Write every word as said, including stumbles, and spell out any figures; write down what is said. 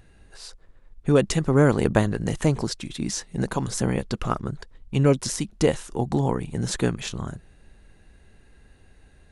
who had temporarily abandoned their thankless duties in the commissariat department in order to seek death or glory in the skirmish line.